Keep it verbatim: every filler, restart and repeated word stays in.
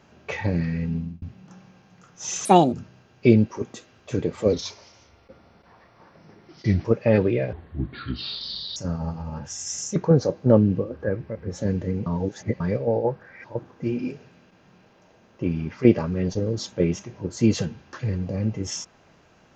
can send input to the first input area, which is a sequence of number that representing out I O of the the three-dimensional space, the position, and then this